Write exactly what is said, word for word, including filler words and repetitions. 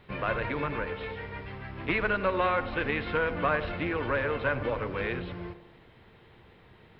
by the human race. Even in the large cities served by steel rails and waterways,